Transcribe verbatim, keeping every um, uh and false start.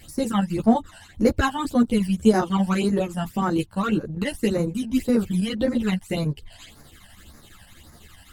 ces environs, les parents sont invités à renvoyer leurs enfants à l'école dès ce lundi dix février deux mille vingt-cinq.